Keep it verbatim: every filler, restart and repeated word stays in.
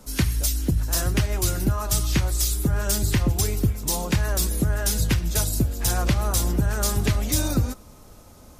And babe, we're not just friends, are we more than friends? We just have a man, don't you?